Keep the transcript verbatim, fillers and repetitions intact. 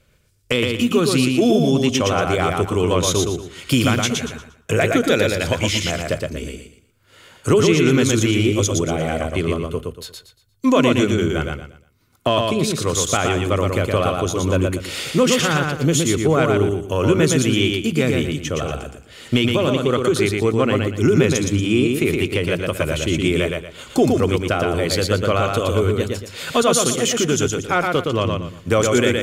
Egy igazi, ómódi családi átokról van szó. Kíváncsi? Lekötelezne, ha ismertetné. Roger Le Mesurier az órájára pillantott. Van időm bőven. A King's Cross pályaudvaron kell találkoznom velük. Nos hát, Monsieur Poirot, a Le Mesurier igen régi család. Még valamikor a középkorban egy Le Mesurier féltékeny lett a feleségére. Kompromittáló helyzetben találta a hölgyet. Az asszony esküdözött, hogy ártatlan, de az öreg